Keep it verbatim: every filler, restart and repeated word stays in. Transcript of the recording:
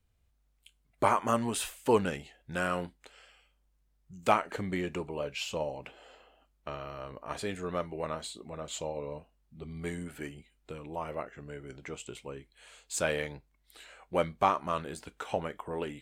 Batman was funny. Now, that can be a double-edged sword. Um, I seem to remember when I, when I saw the movie, the live-action movie, the Justice League, saying, when Batman is the comic relief,